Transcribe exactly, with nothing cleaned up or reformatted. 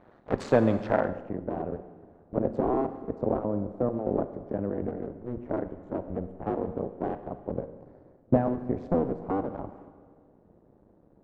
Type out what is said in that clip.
it's sending charge to your battery. When it's off, it's allowing the thermoelectric generator to recharge itself and get its power built back up with it. Now, if your stove is hot enough,